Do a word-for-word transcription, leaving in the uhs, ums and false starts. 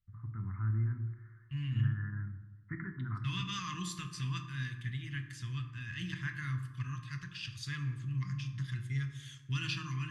اتخطى المرحله دي. امم آه، فكره ان سواء العلاقات. بقى عروستك، سواء آه، كاريرك، سواء آه، اي حاجه في قرارات حياتك الشخصيه اللي المفروض ما حدش يتدخل فيها، ولا شرع ولا